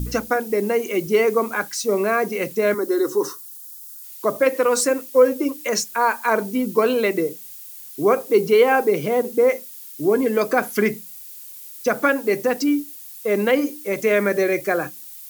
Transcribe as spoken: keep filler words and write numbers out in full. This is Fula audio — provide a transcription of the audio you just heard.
capanɗe nayi e jeegom actionŋaaji e temedere fof. Ko Petrosen Holding S A ardi golle ɗe, woɓɓe jeyaaɓe heen ɓe woni Locafrique capanɗe tati e nayi e temedere kala.